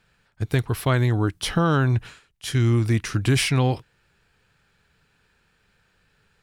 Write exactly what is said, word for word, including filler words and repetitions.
I think we're finding a return to the traditional